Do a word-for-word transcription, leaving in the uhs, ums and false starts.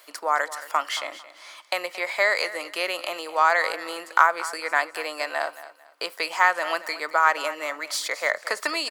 needs water to function. And if your hair isn't getting any water, it means obviously you're not getting enough if it hasn't went through your body and then reached your hair. Because to me,